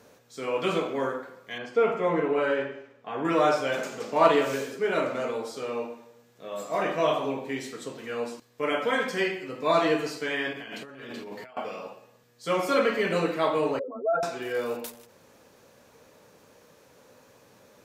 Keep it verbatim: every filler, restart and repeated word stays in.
So it doesn't work, and instead of throwing it away, I realized that the body of it is made out of metal, so uh, I already cut off a little piece for something else. But I plan to take the body of this fan and turn it into a cowbell. So instead of making another cowbell like my last video,